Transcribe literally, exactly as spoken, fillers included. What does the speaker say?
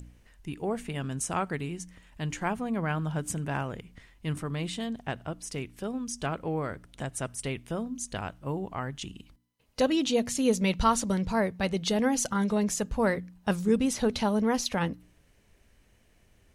the Orpheum in Saugerties, and traveling around the Hudson Valley. Information at upstate films dot org. That's upstate films dot org. W G X C is made possible in part by the generous ongoing support of Ruby's Hotel and Restaurant.